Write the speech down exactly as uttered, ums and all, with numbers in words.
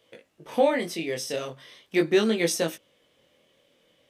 pouring into yourself, you're building yourself